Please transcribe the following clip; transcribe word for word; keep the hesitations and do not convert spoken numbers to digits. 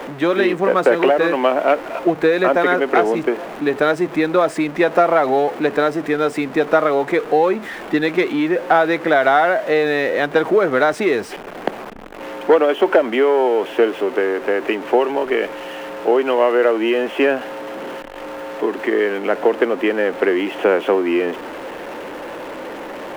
Yo sí, leí información que claro, ustedes, nomás, ustedes le, están asist, le están asistiendo a Cintia Tarragó, le están asistiendo a Cintia Tarragó que hoy tiene que ir a declarar eh, ante el juez, ¿verdad? Así es. Bueno, eso cambió, Celso, te, te, te informo que hoy no va a haber audiencia porque la Corte no tiene prevista esa audiencia.